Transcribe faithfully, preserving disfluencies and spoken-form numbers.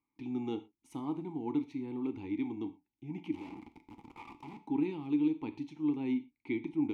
നിന്ന് സാധനം ഓർഡർ ചെയ്യാനുള്ള ധൈര്യമൊന്നും എനിക്കില്ല. കുറേ ആളുകളെ പറ്റിച്ചിട്ടുള്ളതായി കേട്ടിട്ടുണ്ട്.